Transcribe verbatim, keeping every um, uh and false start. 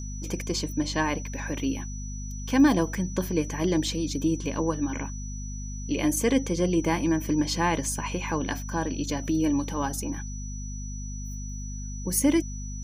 لتكتشف مشاعرك بحرية، كما لو كنت طفل يتعلم شيء جديد لأول مرة، لأن سر التجلي دائما في المشاعر الصحيحة والأفكار الإيجابية المتوازنة. وسر